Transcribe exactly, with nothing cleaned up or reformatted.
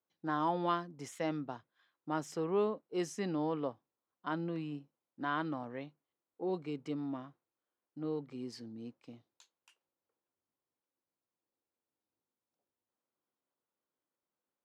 na ọnwa Disemba ma soro ezinụlọ Anụyi na-anọrị oge dị mma n'oge ezumike.